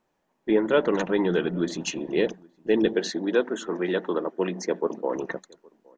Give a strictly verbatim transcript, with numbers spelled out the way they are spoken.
Rientrato nel Regno delle Due Sicilie, venne perseguitato e sorvegliato dalla polizia borbonica.